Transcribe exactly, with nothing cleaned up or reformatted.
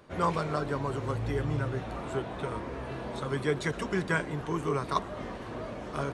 Normal là, moi je termine avec cette. Ça veut dire que tout bulletin impose de la table.